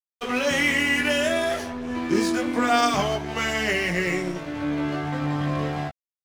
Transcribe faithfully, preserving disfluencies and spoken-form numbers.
Lady is the proud man.